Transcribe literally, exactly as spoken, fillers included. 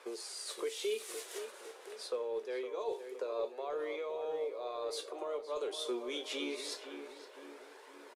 squishy. So there you go, the Mario, uh, Super Mario Brothers, Luigi's